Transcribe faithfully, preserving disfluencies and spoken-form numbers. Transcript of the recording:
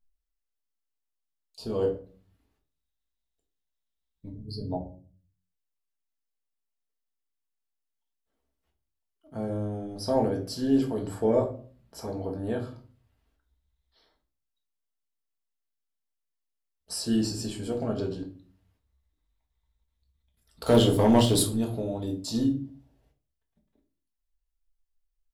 C'est vrai. Aisément. Euh, ça, on l'avait dit, je crois, une fois. Ça va me revenir. Si, si, si, je suis sûr qu'on l'a déjà dit. En tout cas, j'ai vraiment j'ai le souvenir qu'on l'ait dit.